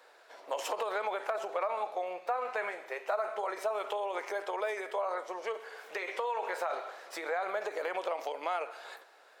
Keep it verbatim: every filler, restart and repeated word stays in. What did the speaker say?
Nosotros tenemos que estar superándonos constantemente, estar actualizados de todos los decretos ley, de todas las resoluciones, de todo lo que sale. Si realmente queremos transformar